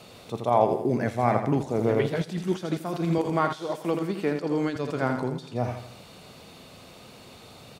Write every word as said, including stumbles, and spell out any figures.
totaal onervaren ploeg. Uh, ja, maar juist die ploeg zou die fouten niet mogen maken zoals afgelopen weekend op het moment dat het eraan komt. Ja.